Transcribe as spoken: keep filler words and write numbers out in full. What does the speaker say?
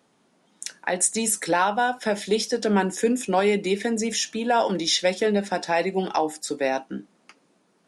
Als dies klar war, verpflichtete man fünf neue Defensivspieler, um die schwächelnde Verteidigung aufzuwerten.